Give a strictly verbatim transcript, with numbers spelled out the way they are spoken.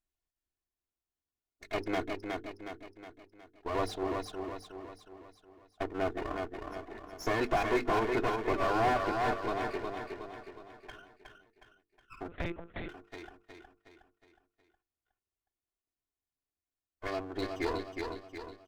سألت عليك اهو كده وضوعت الحكمة انا كده أمريكي